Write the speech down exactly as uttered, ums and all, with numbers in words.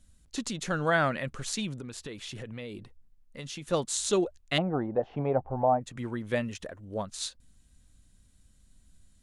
Tutti turned round and perceived the mistake she had made, and she felt so angry that she made up her mind to be revenged at once.